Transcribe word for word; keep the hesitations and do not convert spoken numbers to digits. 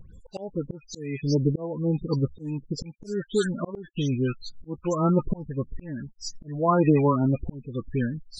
halt at this stage in the development of the thing to consider certain other changes which were on the point of appearance, and why they were on the point of appearance.